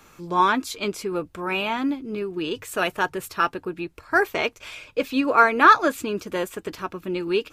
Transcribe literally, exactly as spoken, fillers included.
launch into a brand new week. So I thought this topic would be perfect. If you are not listening to this at the top of a new week,